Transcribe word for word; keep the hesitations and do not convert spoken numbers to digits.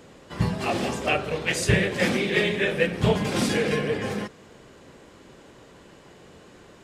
Hasta tropecé, te miré y desde entonces